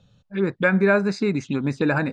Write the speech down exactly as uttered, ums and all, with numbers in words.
Evet, ben biraz da şey düşünüyorum. Mesela hani